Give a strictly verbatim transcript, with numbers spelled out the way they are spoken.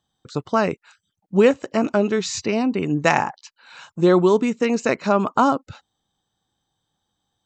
of play, with an understanding that there will be things that come up